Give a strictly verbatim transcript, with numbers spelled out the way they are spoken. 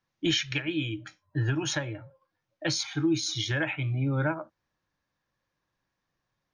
Iceggeɛ-iyi-d drus aya, asefru yessejraḥ i n-yura.